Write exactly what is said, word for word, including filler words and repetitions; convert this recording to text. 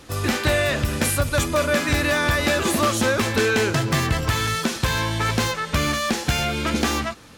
І ти сидиш, перевіряєш зошити.